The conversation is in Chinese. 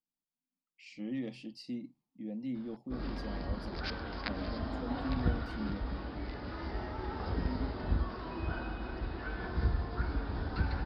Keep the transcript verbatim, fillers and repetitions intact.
十月十七，元帝又恢复降尧子，改用川军标题。